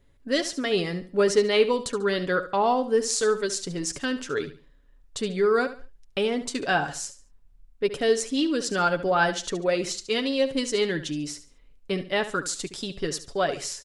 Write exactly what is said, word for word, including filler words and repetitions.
This man was enabled to render all this service to his country, to Europe, and to us, because he was not obliged to waste any of his energies in efforts to keep his place.